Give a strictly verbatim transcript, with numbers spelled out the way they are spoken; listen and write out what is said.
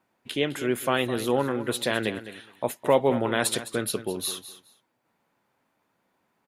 He came to refine his own understanding of proper monastic principles.